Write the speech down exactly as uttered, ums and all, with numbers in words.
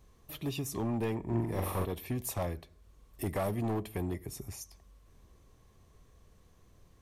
Wirtschaftliches Umdenken erfordert viel Zeit, egal wie notwendig es ist.